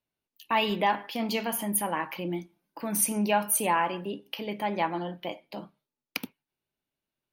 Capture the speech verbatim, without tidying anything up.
Aida piangeva senza lacrime, con singhiozzi aridi che le tagliavano il petto.